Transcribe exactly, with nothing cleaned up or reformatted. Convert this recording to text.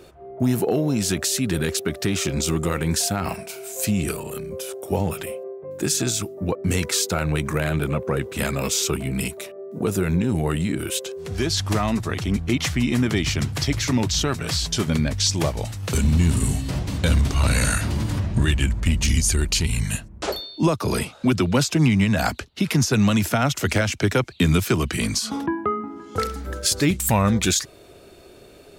We have always exceeded expectations regarding sound, feel, and quality. This is what makes Steinway grand and upright pianos so unique, whether new or used. This groundbreaking H P innovation takes remote service to the next level. The new Empire, rated P G thirteen. Luckily, with the Western Union app, he can send money fast for cash pickup in the Philippines. State Farm just